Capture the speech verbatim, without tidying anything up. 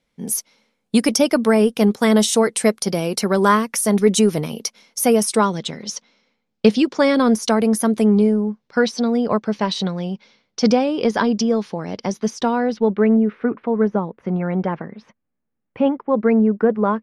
You could take a break and plan a short trip today to relax and rejuvenate, say astrologers. If you plan on starting something new, personally or professionally, today is ideal for it as the stars will bring you fruitful results in your endeavors. Pink will bring you good luck